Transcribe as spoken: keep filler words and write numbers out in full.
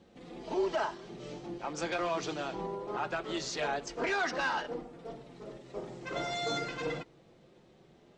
Куда? Там загорожено. Надо объезжать. Врешь, гад!